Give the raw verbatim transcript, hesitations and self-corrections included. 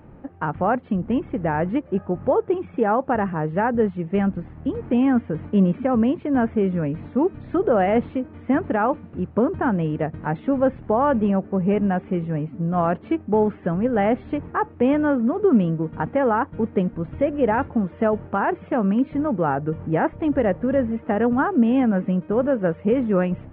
A forte intensidade e com potencial para rajadas de ventos intensas, inicialmente nas regiões sul, sudoeste, central e pantaneira. As chuvas podem ocorrer nas regiões norte, bolsão e leste apenas no domingo. Até lá, o tempo seguirá com o céu parcialmente nublado e as temperaturas estarão amenas em todas as regiões.